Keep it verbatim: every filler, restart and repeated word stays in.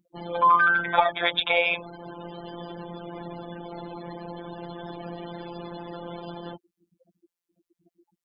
Cartridge game.